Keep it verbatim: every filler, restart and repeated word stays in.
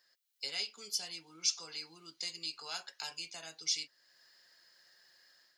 Eraikuntzari buruzko liburu teknikoak argitaratu zituen.